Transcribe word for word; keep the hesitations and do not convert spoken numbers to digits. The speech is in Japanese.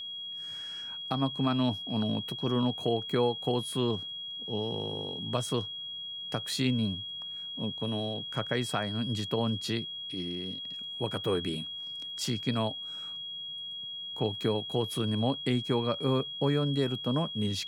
天熊のあのところの公共交通バスタクシー人このかかい祭の自動んち若とい便地域の公共交通にも影響が及んでいるとの認識